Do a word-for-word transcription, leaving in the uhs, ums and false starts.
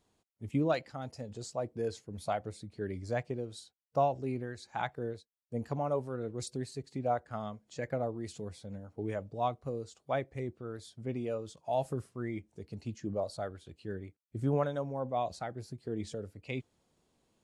If you like content just like this from cybersecurity executives, thought leaders, hackers, then come on over to risk three sixty dot com, check out our resource center where we have blog posts, white papers, videos, all for free that can teach you about cybersecurity. If you want to know more about cybersecurity certification,